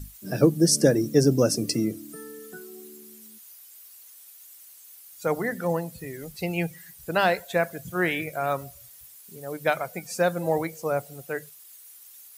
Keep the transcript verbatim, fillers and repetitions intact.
I hope this study is a blessing to you. So we're going to continue tonight, chapter three. Um, you know, we've got, I think, seven more weeks left in the third.